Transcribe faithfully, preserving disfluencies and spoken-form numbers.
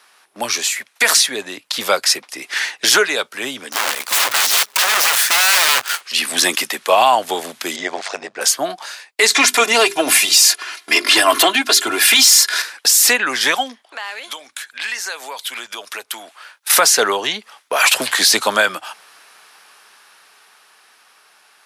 Moi, je suis persuadé qu'il va accepter. Je l'ai appelé, il m'a dit, mais comment je fais ? Je dis, vous inquiétez pas, on va vous payer vos frais de déplacement. Est-ce que je peux venir avec mon fils ? Mais bien entendu, parce que le fils, c'est le gérant. Bah oui. Donc, les avoir tous les deux en plateau face à Laurie, bah, je trouve que c'est quand même